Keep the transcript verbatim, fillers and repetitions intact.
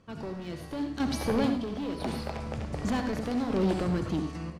Ako mieste apsilankė Jėzus. Zakas panoro jį pamatyti.